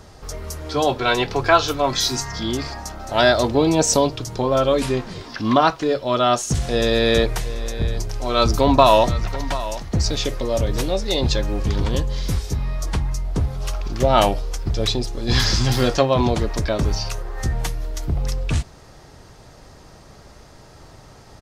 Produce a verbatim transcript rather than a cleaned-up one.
Dobra, nie pokażę wam wszystkich, ale ogólnie są tu polaroidy maty oraz yy, yy, oraz gombao. W sensie polaroidy, no zdjęcia głównie, nie? Wow, to się nie spodziewałem. Dobra, to wam mogę pokazać.